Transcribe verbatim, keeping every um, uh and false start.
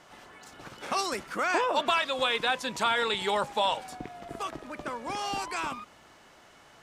Holy crap! Oh, by the way, that's entirely your fault. Fucked with the wrong um.